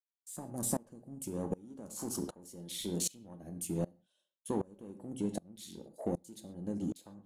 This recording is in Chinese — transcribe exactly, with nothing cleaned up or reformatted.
萨默塞特公爵唯一的附属头衔是西摩男爵，作为对公爵长子或继承人的礼称，